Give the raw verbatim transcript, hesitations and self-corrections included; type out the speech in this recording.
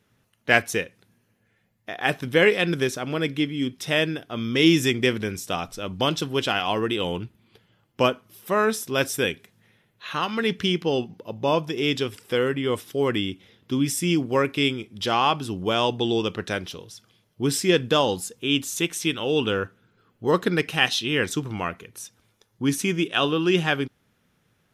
That's it. At the very end of this, I'm going to give you ten amazing dividend stocks, a bunch of which I already own. But first, let's think. How many people above the age of thirty or forty do we see working jobs well below their potentials? We see adults age sixty and older working the cashier at supermarkets. We see the elderly having